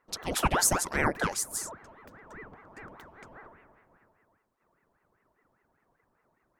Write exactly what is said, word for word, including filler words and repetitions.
to introduce us our guests.